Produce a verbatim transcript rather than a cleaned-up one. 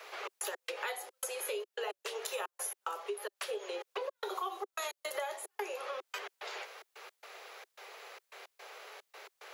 Sorry, I suppose you say you like you can't stop it attending. I can't compromise with that, sorry.